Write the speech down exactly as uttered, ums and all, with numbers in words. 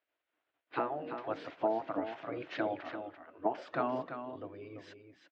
Pound was the father of three children, Roscoe, Louise,